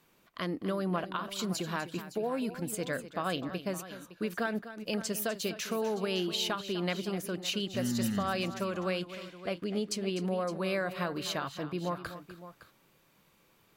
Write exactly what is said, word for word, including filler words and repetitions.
and knowing what options you have before you consider buying, because we've gone into such a throwaway shopping, everything is so cheap, let's just buy and throw it away. Like, we need to be more aware of how we shop and be more